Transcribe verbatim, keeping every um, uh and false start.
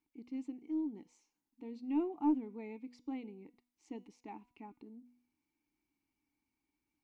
"It is an illness. There's no other way of explaining it," said the staff captain.